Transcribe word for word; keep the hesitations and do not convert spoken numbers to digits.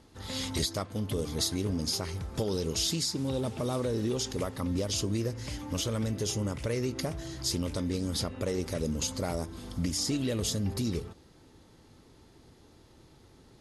Está a punto de recibir un mensaje poderosísimo de la palabra de Dios que va a cambiar su vida. No solamente es una prédica, sino también esa prédica demostrada, visible a los sentidos.